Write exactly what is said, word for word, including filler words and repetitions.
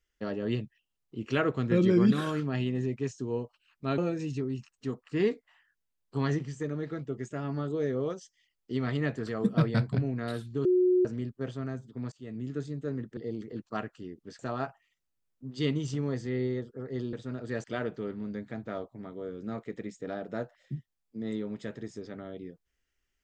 que vaya bien. Y claro, cuando él No le llegó, no, dijo. imagínese que estuvo Mago de Oz y yo, ¿y yo qué? ¿Cómo así que usted no me contó que estaba Mago de Oz? Imagínate, o sea, habían como unas dos mil personas, como cien mil, doscientas mil, el, el parque, pues estaba llenísimo ese, el persona, o sea, claro, todo el mundo encantado con Mago de Oz. No, qué triste, la verdad, me dio mucha tristeza no haber ido.